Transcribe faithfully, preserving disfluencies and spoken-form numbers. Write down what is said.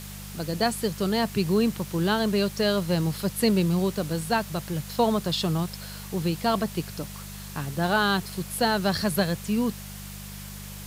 בגדה סרטוני הפיגועים פופולריים ביותר והם מופצים במהירות הבזק בפלטפורמות השונות ובעיקר בטיקטוק. ההדרה, התפוצה והחזרתיות